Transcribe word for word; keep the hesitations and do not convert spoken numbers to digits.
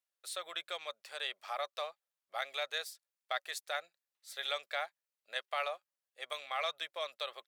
ଦେଶଗୁଡ଼ିକ ମଧ୍ୟରେ ଭାରତ, ବାଂଲାଦେଶ, ପାକିସ୍ତାନ, ଶ୍ରୀଲଙ୍କା, ନେପାଳ ଏବଂ ମାଳଦ୍ୱୀପ ଅନ୍ତର୍ଭୁକ୍ତ।